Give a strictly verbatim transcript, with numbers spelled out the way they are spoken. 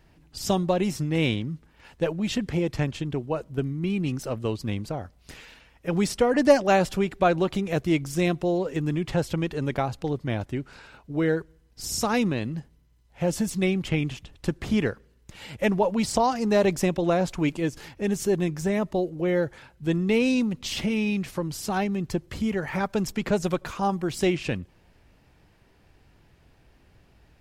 somebody's name, that we should pay attention to what the meanings of those names are. And we started that last week by looking at the example in the New Testament in the Gospel of Matthew, where Simon has his name changed to Peter. And what we saw in that example last week is, and it's an example where the name change from Simon to Peter happens because of a conversation.